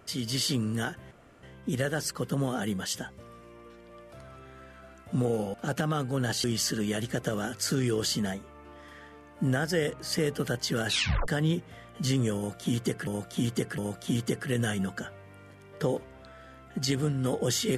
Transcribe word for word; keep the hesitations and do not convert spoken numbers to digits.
父自身が苛立つこともありました。もう頭ごなしするやり方は通用しない。なぜ生徒たちはしっかり授業を聞いてくれ聞いてくれ聞いてくれないのかと自分の教え